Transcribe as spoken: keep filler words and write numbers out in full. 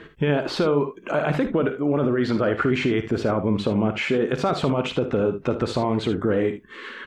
Yeah, so I think what one of the reasons I appreciate this album so much, it's not so much that the that the songs are great,